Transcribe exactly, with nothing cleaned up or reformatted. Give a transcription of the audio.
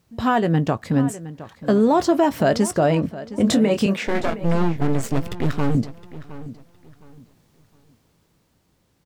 Parliament documents. A lot of effort is going into making sure that no one is left behind.